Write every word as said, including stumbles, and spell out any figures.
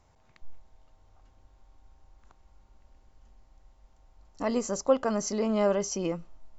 алиса сколько населения в россии